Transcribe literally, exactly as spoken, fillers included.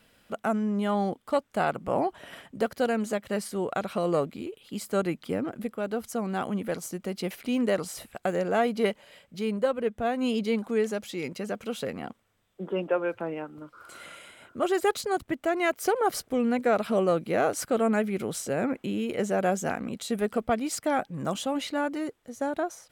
Annią Kotarbą, doktorem z zakresu archeologii, historykiem, wykładowcą na Uniwersytecie Flinders w Adelaidzie. Dzień dobry pani i dziękuję za przyjęcie zaproszenia. Dzień dobry pani Anno. Może zacznę od pytania, co ma wspólnego archeologia z koronawirusem i zarazami? Czy wykopaliska noszą ślady zaraz?